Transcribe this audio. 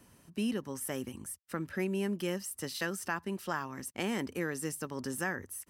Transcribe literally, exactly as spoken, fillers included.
Beatable savings, from premium gifts to show-stopping flowers and irresistible desserts.